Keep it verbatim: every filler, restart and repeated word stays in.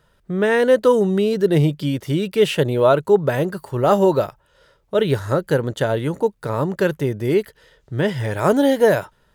मैंने तो उम्मीद नहीं की थी कि शनिवार को बैंक खुला होगा और यहाँ कर्मचारियों को काम करते देख मैं हैरान रह गया।